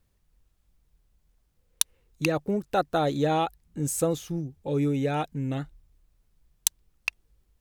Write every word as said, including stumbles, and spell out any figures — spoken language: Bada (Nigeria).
Yakung tata ya nsansu oyo ya nna.